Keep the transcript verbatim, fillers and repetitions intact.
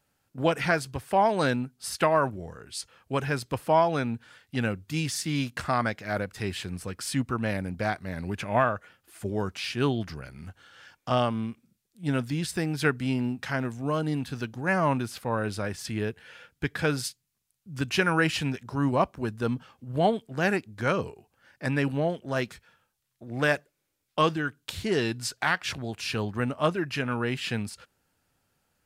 what has befallen Star Wars, what has befallen, you know, D C comic adaptations like Superman and Batman, which are for children, um, you know, these things are being kind of run into the ground as far as I see it, because the generation that grew up with them won't let it go. And they won't like let other kids, actual children, other generations